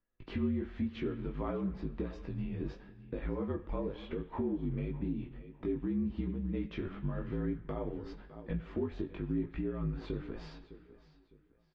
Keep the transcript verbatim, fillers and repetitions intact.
The peculiar feature of the violence of destiny is that however polished or cool we may be, they wring human nature from our very bowels and force it to reappear on the surface.